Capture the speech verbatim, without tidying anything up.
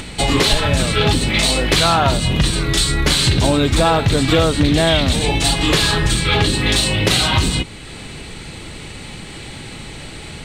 Only God, only God can judge me now.